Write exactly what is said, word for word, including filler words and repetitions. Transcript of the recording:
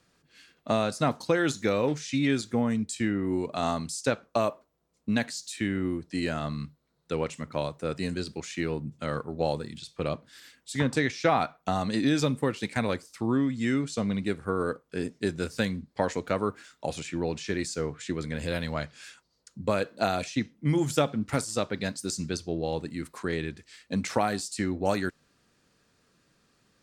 Uh, it's now Claire's go. She is going to um, step up next to the um, the whatchamacallit, the the invisible shield or, or wall that you just put up. She's going to take a shot. Um, it is unfortunately kind of like through you, so I'm going to give her a, a, the thing partial cover. Also, she rolled shitty, so she wasn't going to hit anyway. But uh, she moves up and presses up against this invisible wall that you've created and tries to, while you're